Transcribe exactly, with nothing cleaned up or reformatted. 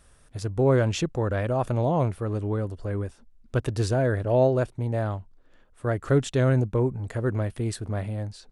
As a boy on shipboard I had often longed for a little whale to play with, but the desire had all left me now, for I crouched down in the boat and covered my face with my hands.